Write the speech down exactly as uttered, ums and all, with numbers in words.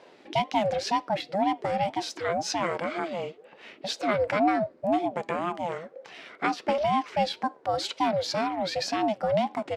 कि केंद्र से कुछ दूरी पर एक स्थान से आ रहा है। स्थान का नाम नहीं बताया गया। आज पहले एक फेसबुक पोस्ट के अनुसार रूसी सैनिकों ने कथित